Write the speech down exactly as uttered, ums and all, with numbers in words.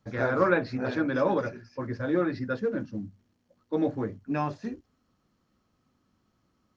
que agarró la licitación de la obra, porque salió la licitación en Zoom. ¿Cómo fue? No, sí.